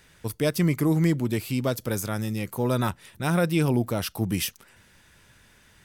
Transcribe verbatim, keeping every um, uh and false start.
Pod piatimi kruhmi bude chýbať pre zranenie kolena. Nahradí ho Lukáš Kubiš.